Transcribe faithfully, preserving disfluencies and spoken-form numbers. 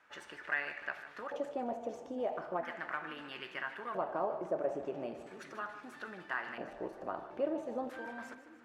проектов. Творческие мастерские охватят направления литература, вокал, изобразительное искусство, инструментальное искусство. Первый сезон форума